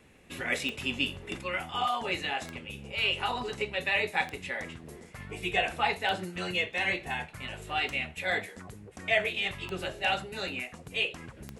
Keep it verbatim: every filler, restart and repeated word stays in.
For R C T V, people are always asking me, hey, how long does it take my battery pack to charge? If you got a five thousand milliamp battery pack and a five amp charger, every amp equals one thousand milliamp, hey,